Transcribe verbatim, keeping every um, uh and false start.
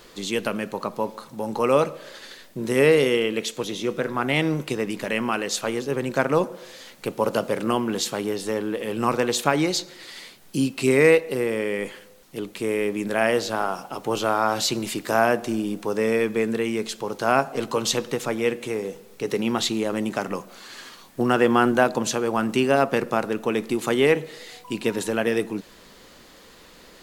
Decisió també a poc a poc bon color de l'exposició permanent que dedicarem a les falles de Benicarló, que porta per nom les falles del nord de les Falles i que eh, el que vindrà és a, a posar significat i poder vendre i exportar el concepte faller que, que tenim així a Benicarló. Una demanda, com sabeu, antiga per part del col·lectiu faller i que des de l'àrea de cultura